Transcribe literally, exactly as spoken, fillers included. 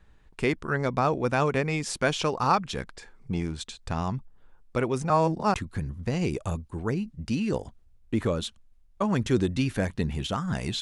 "Capering about without any special object," mused Tom. But it was no lot to convey a great deal, because, owing to the defect in his eyes,